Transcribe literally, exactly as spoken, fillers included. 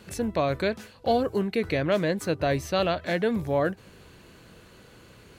Parker और उनके cameraman सत्ताईस साला एडम वार्ड